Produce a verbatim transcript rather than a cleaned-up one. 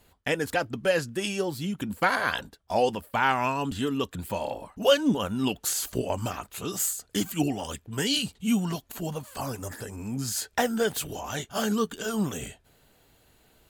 And it's got the best deals you can find. All the firearms you're looking for. When one looks for a mattress, if you're like me, you look for the finer things. And that's why I look only